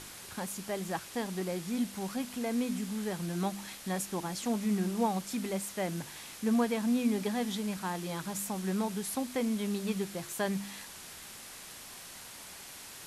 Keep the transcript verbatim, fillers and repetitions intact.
principales artères de la ville pour réclamer du gouvernement l'instauration d'une loi anti-blasphème. Le mois dernier, une grève générale et un rassemblement de centaines de milliers de personnes